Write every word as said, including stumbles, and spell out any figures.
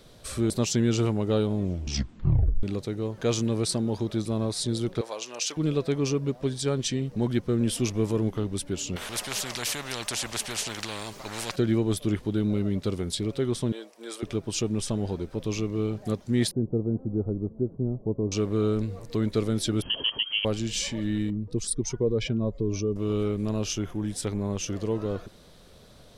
w znacznej mierze wymagają. Dlatego każdy nowy samochód jest dla nas niezwykle ważny, a szczególnie dlatego, żeby policjanci mogli pełnić służbę w warunkach bezpiecznych. Bezpiecznych dla siebie, ale też i bezpiecznych dla obywateli, wobec których podejmujemy interwencje. Do tego są nie, niezwykle potrzebne samochody, po to, żeby nad miejsce interwencji dojechać bezpiecznie, po to, żeby tą interwencję bezpiecznie prowadzić i to wszystko przekłada się na to, żeby na naszych ulicach, na naszych drogach